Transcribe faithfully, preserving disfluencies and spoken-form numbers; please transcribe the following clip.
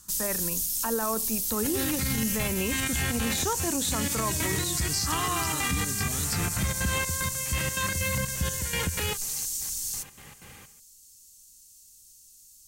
παίρνει, αλλά ότι το ίδιο συμβαίνει στους περισσότερους ανθρώπους.